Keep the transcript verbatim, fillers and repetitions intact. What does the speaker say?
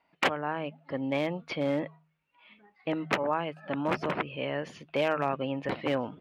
Pollack nineteen improvised most of his dialogue in the film.